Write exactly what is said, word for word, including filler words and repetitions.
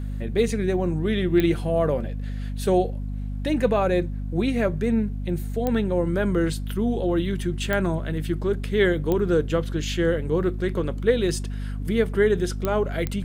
And basically, they went really, really hard on it. So think about it. We have been informing our members through our YouTube channel, and if you click here, go to the JobSkills Share and go to click on the playlist, we have created this Cloud I T